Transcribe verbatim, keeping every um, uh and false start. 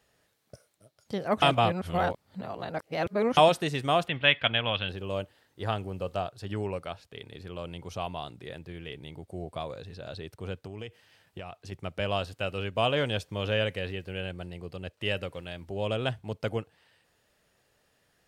Siis onko se kynnysrajat? Ne on lennokkielpyilys. Mä ostin, siis mä ostin Pleikka nelosen silloin ihan kun tota, se julkaistiin, niin silloin niin kuin saman tien tyyliin niin kuin kuukauden sisään siitä, kun se tuli. Ja sit mä pelasin sitä tosi paljon ja sit mä oon sen jälkeen siirtynyt enemmän niin kuin tonne tietokoneen puolelle. Mutta kun